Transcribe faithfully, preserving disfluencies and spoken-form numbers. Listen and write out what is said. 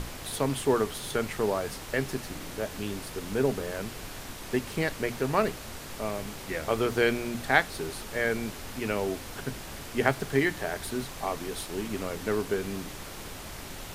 some sort of centralized entity, that means the middleman, they can't make their money. Um, yeah. Other than taxes. And, you know, you have to pay your taxes, obviously. You know, I've never been